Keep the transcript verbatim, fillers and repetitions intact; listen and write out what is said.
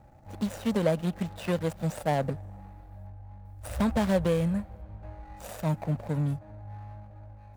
issus de l'agriculture responsable, sans parabènes, sans compromis.